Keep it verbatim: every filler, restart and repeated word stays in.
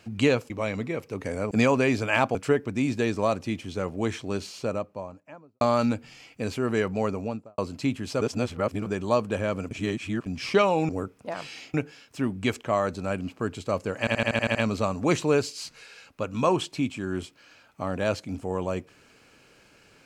gift, you buy them a gift. Okay. In the old days, an apple trick, but these days, a lot of teachers have wish lists set up on Amazon. In a survey of more than one thousand teachers, said this and this about, you know, they'd love to have an appreciation shown work yeah. through gift cards and items purchased off their a- Amazon wish lists. But most teachers aren't asking for, like,